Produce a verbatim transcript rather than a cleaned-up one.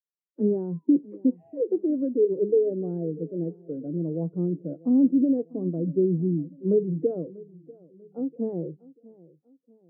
Yeah. If we ever do Luann Live as an expert, I'm going to walk on to, on to the next one by Jay-Z. I'm ready to go. Okay.